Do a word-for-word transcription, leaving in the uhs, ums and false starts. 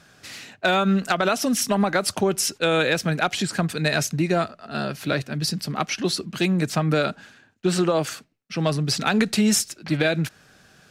Ähm, aber lass uns noch mal ganz kurz äh, erstmal den Abstiegskampf in der ersten Liga äh, vielleicht ein bisschen zum Abschluss bringen. Jetzt haben wir Düsseldorf schon mal so ein bisschen angeteast. Die werden